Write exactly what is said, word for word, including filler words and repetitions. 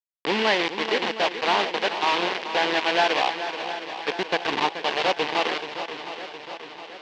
Bununla ilgili mesela Fransa'da kanun düzenlemeler var. Ve bir takım hastalara bunlar